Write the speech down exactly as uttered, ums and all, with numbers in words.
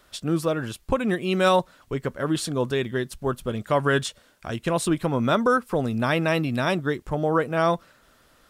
This newsletter, just put in your email, wake up every single day to great sports betting coverage. Uh, you can also become a member for only nine ninety-nine. Great promo right now.